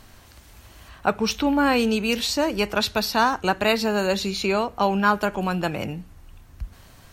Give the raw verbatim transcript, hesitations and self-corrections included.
Acostuma a inhibir-se i a traspassar la presa de decisió a un altre comandament.